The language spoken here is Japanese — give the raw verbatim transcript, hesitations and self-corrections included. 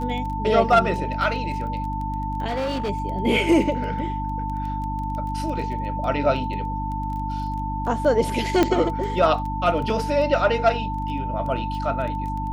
ね。よんばんめですよね。あれいいですよね。あれいいですよね。そうですよね。もうあれがいいけれども。あ、そうですか。いや、あの女性であれがいいっていうのはあまり聞かないですね。